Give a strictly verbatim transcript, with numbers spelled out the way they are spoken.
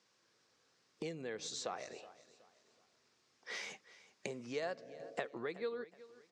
in their society. And yet, at regular